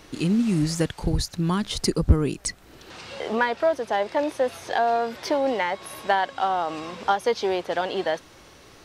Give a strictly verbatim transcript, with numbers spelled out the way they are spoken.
in use that cost much to operate. My prototype consists of two nets that um, are situated on either